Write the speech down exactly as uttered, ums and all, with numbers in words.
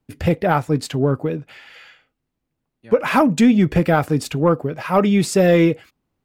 picked athletes to work with. Yep. But how do you pick athletes to work with? How do you say,